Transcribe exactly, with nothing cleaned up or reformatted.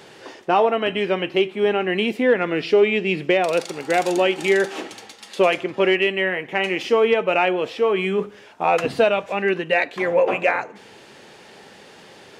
Now what I'm going to do is I'm going to take you in underneath here and I'm going to show you these ballasts. I'm going to grab a light here so I can put it in there and kind of show you, but I will show you uh, the setup under the deck here, what we got.